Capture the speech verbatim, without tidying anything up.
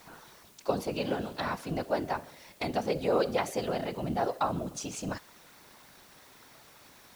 conseguirlo, ¿no? A fin de cuentas. Entonces yo ya se lo he recomendado a muchísimas